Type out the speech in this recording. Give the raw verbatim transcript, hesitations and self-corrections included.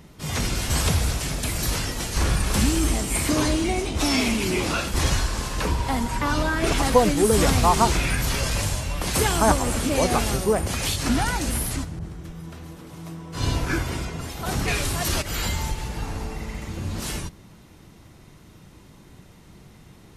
窜出了两大汉，还好我长得帅。